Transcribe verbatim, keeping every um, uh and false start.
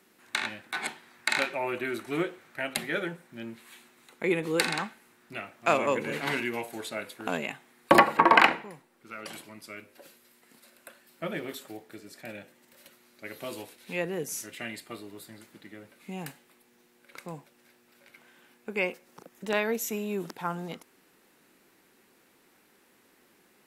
Yeah. But all I do is glue it, pound it together, and then... Are you going to glue it now? No. I'm oh, oh, gonna, I'm going to do all four sides first. Oh, yeah. Because that was just one side. I think it looks cool, because it's kind of like a puzzle. Yeah, it is. Or a Chinese puzzle, those things that put together. Yeah. Cool. Okay. Did I already see you pounding it?